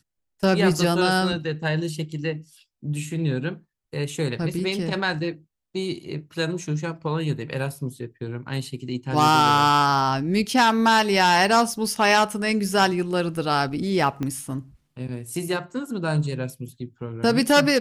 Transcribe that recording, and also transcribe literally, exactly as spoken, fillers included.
Bir Tabii hafta sonrasını canım. detaylı şekilde düşünüyorum. E, şöyle. Mesela Tabii benim ki. temelde bir e, planım şu. Şu an Polonya'dayım. Erasmus yapıyorum. Aynı şekilde İtalya'da da var. Vay, mükemmel ya. Erasmus hayatın en güzel yıllarıdır abi. İyi yapmışsın. Evet. Siz yaptınız mı daha önce Erasmus gibi program? Tabii Yoksa? tabii.